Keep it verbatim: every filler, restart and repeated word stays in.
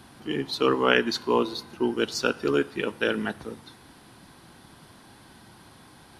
Wave survey discloses true versatility of their method.